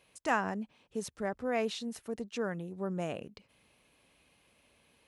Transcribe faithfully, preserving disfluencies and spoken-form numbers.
Done, his preparations for the journey were made.